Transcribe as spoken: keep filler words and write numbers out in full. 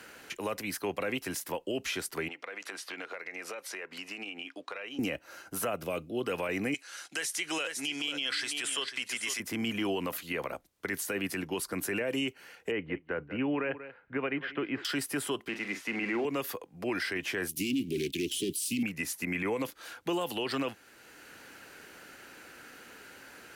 латвийского правительства, общества и неправительственных организаций и объединений Украине за два года войны достигла не менее шестьсот пятьдесят миллионов евро. Представитель госканцелярии Эгита Диуре говорит, что из шестисот пятидесяти миллионов большая часть денег, более трехсот семидесяти миллионов, была вложена в